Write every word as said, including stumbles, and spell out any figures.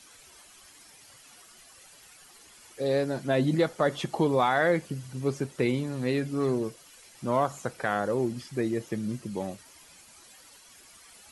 É, na, na ilha particular que você tem no meio do. Nossa, cara, oh, isso daí ia ser muito bom.